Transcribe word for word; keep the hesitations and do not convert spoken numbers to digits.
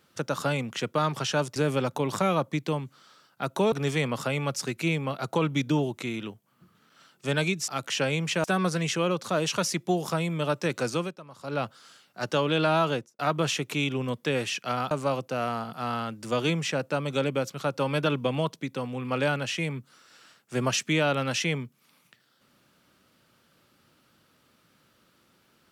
את החיים. כשפעם חשבתי זה ולכל חרה, פתאום הכל גניבים, החיים מצחיקים, הכל בידור כאילו. ונגיד, הקשיים שסתם, אז אני שואל אותך, יש לך סיפור חיים מרתק, עזוב את המחלה, אתה עולה לארץ, אבא שכאילו נוטש, עברת, הדברים שאתה מגלה בעצמך, אתה עומד על במות פתאום מול מלא אנשים, ומשפיע על אנשים,